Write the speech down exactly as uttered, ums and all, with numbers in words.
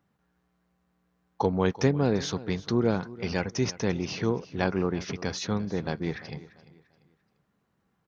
Como el tema de su pintura, el artista eligió la glorificación de la Virgen.